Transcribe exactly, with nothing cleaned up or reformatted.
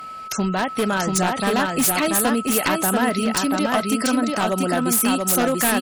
थुम्बा तेमाल जात्राला स्थायी समिति आतामा रिमझिम रे अतिक्रमण ताबमुला बिसी सरोकार